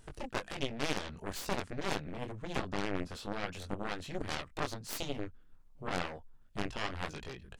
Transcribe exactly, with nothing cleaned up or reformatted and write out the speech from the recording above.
think that any man or set of men made real diamonds as large as the ones you have doesn't seem, well, and Tom hesitated.